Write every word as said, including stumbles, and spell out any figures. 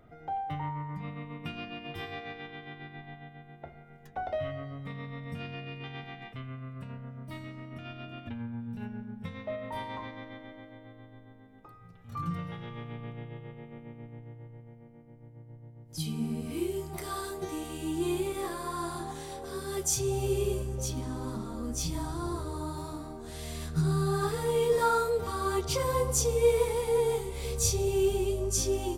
军港的夜啊啊，静悄悄，海浪把针尖轻轻